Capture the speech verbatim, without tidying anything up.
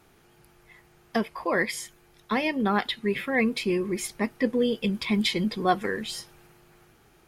Of course, I am not referring to respectably intentioned lovers.